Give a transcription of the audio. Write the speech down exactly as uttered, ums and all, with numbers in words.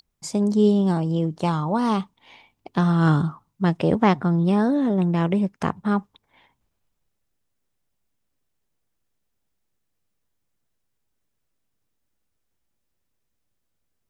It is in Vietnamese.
Sinh viên ngồi nhiều trò quá ha. Ờ, mà kiểu bà còn nhớ lần đầu đi thực tập không?